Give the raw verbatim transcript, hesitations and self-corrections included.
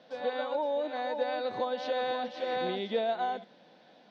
به اون دل خوشه میگه